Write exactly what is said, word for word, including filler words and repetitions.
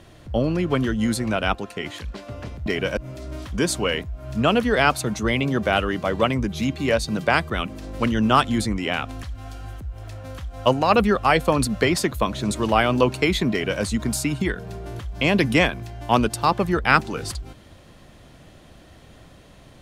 only when you're using that application data. This way, none of your apps are draining your battery by running the G P S in the background when you're not using the app. A lot of your iPhone's basic functions rely on location data, as you can see here. And again, on the top of your app list,